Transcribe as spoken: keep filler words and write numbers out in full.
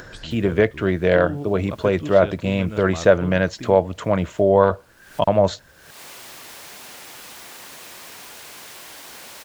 key to victory there, the way he played throughout the game, thirty-seven minutes, twelve of twenty-four, almost